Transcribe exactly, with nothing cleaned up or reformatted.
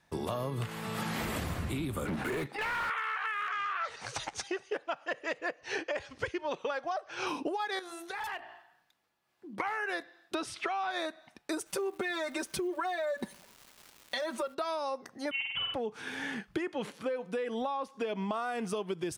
Love, even big. And people are like, what? What is that? Burn it, destroy it. It's too big, it's too red, and it's a dog. You know, people, people they, they lost their minds over this